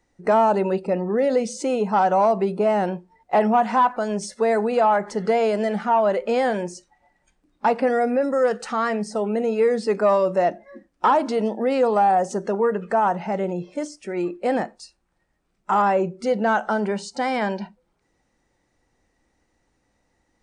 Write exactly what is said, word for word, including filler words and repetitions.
God, and we can really see how it all began and what happens where we are today and then how it ends. I can remember a time so many years ago that I didn't realize that the Word of God had any history in it. I did not understand